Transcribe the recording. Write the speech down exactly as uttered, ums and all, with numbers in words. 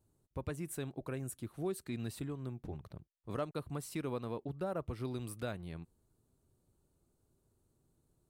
по позициям украинских войск и населенным пунктам. В рамках массированного удара по жилым зданиям